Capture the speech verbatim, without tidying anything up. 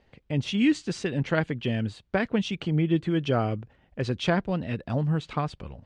And she used to sit in traffic jams back when she commuted to a job as a chaplain at Elmhurst Hospital.